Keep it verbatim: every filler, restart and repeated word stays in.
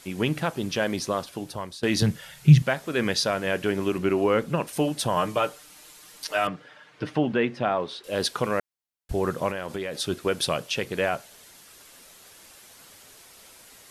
the Wing Cup in Jamie's last full-time season. He's back with M S R now doing a little bit of work, not full-time, but um, the full details, as Connor reported on our V eight Sleuth website. Check it out.